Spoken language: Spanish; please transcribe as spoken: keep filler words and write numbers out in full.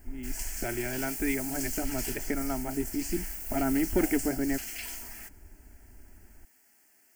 y salí adelante, digamos, en estas materias que eran las más difíciles para mí, porque pues venía